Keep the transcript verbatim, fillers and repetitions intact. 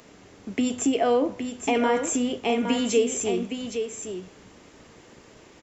B T O, B T O M R T, and V J C.